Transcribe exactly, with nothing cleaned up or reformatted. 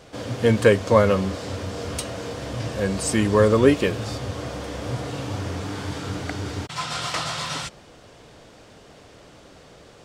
intake plenum and see where the leak is.